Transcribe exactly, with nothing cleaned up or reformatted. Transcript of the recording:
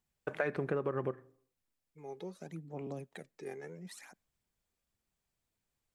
بتاعتهم كده بره بره. الموضوع غريب والله بجد، يعني انا نفسي